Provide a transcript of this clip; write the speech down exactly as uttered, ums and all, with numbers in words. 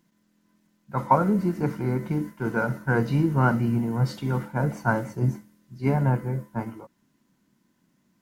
The college is affiliated to the Rajiv Gandhi University of Health Sciences, Jayanagar, Bangalore.